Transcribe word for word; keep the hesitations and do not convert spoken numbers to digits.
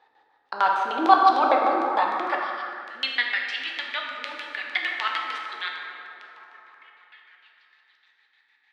ఆ సినిమా చూడటం తండ్రి. నిన్న నా జీవితంలో మూడు గంటల పాటు తీసుకున్నాను.